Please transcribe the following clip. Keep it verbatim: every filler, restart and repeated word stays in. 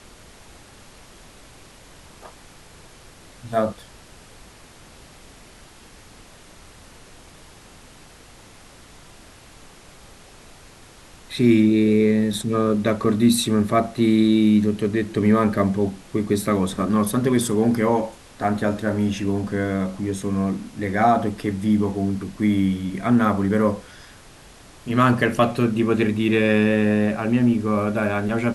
Esatto. Sì, sono d'accordissimo, infatti ti ho detto mi manca un po' que- questa cosa. Nonostante questo comunque ho tanti altri amici comunque a cui io sono legato e che vivo comunque qui a Napoli, però mi manca il fatto di poter dire al mio amico dai andiamoci a